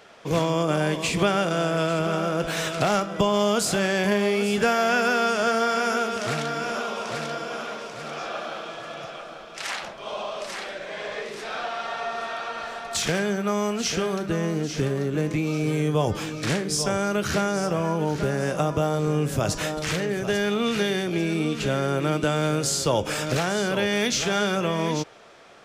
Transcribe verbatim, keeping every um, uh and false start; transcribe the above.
الله اکبر عباس حیدر چنان شده دل دیوان سر خراب ابوالفضل که دل نمی کند از ساغر شراب